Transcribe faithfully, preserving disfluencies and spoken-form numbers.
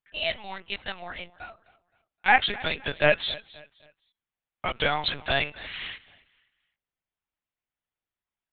and more and give them more info. I actually think that that's a balancing thing.